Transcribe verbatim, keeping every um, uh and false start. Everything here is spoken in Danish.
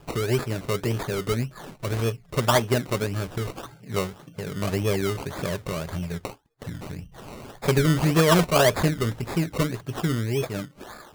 til Rusland for at deltage i den, og det er på vej hjem på den her fest, hvor Maria Josef ser op, og han løb. Så det vil sige, det understreger, at templums betydning kun er betydning ved Esion.